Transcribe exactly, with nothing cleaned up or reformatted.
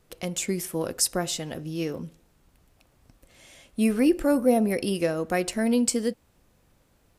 and truthful expression of you. You reprogram your ego by turning to the